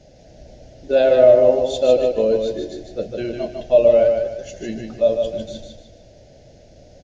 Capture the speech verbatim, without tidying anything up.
There are also devices that do not tolerate extreme closeness.